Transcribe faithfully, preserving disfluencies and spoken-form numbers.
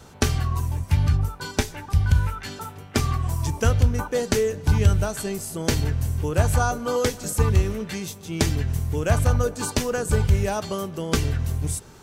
De tanto me perder, de andar sem sono, por essa noite sem nenhum destino, por essa noite escura em que abandono.